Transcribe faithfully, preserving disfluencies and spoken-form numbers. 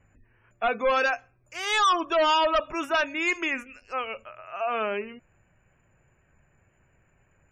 Agora, eu dou aula pros animes. Ai...